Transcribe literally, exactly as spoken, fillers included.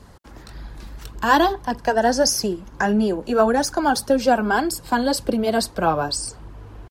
Ara et quedaràs ací, al niu, i veuràs com els teus germans fan les primeres proves.